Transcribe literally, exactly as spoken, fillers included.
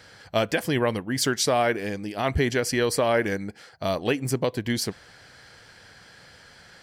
uh, definitely around the research side and the on-page S E O side. And uh, Leighton's about to do some